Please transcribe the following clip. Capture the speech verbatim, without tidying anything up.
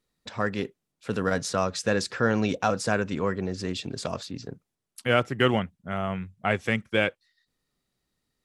target for the Red Sox that is currently outside of the organization this offseason? Yeah, that's a good one. Um, I think that